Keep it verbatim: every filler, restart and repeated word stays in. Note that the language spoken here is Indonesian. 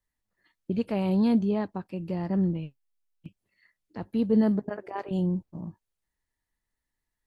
Jadi kayaknya dia pakai garam deh. Tapi benar-benar garing. Oh,